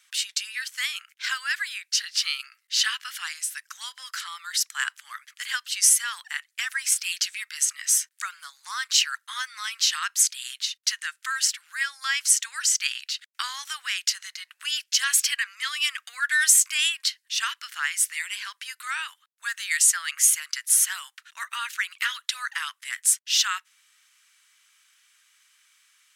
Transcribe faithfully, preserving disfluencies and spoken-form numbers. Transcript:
you do your thing, however you cha-ching. Shopify is the global commerce platform that helps you sell at every stage of your business. From the launch your online shop stage to the first real-life store stage, all the way to the did we just hit a million orders stage. Shopify's there to help you grow. Whether you're selling scented soap or offering outdoor outfits, Shop